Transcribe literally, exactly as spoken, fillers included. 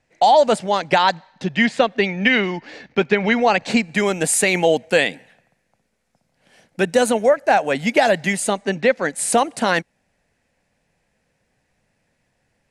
All of us want God to do something new, but then we want to keep doing the same old thing. But it doesn't work that way. You got to do something different. Sometimes